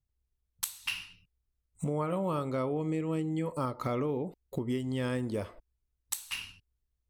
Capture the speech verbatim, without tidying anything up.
Muwala wange awoomerwa nnyo akalo ku byennyanja.